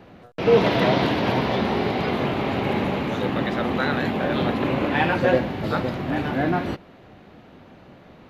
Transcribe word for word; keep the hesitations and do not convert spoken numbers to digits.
Pakai sarung tangan ya, saya lepas. Enak, enak.